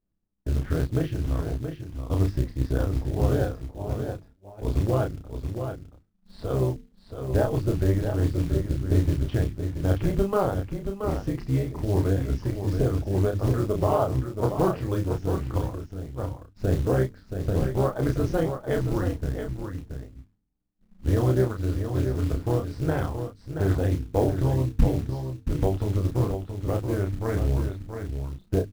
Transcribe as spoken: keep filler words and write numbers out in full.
is a transmission transmission of a sixty-seven Corvette. Corvette was a one was a one. So so that was the biggest reason they did they did the change. They did. Now keep in mind, keep in mind, the sixty-eight Corvette and the sixty-seven Corvette under the bottom are virtually the same car. Same brakes, same same. I mean, it's the same everything. Everything. The only difference is the only difference the front is now. There's a bolt on bolt on the bolt onto the front, right there in frame worms that